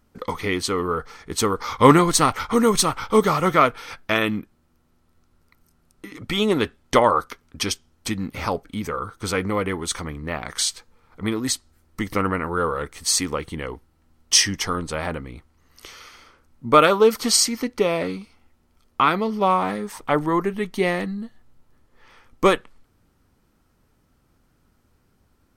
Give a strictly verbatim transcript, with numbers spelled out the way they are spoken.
okay, it's over, it's over. Oh no, it's not. Oh no, it's not. Oh God, oh God. And being in the dark just didn't help either, because I had no idea what was coming next. I mean, at least Big Thunder Mountain Railroad, I could see, like, you know, two turns ahead of me. But I lived to see the day. I'm alive. I wrote it again. But